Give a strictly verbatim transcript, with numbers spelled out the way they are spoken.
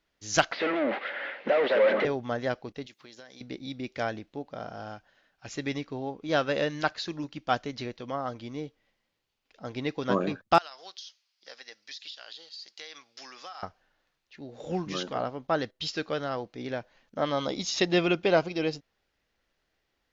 Exactement. Là où j'habitais Ouais. au Mali, à côté du président Ibe- Ibeka à l'époque, à, à Sébenikoro, il y avait un Naxulu qui partait directement en Guinée, en Guinée-Conakry, Ouais. par la route. Il y avait des bus qui chargeaient. C'était un boulevard. Tu roules Ouais. jusqu'à la fin, pas les pistes qu'on a au pays là. Non, non, non. Il s'est développé l'Afrique de l'Ouest.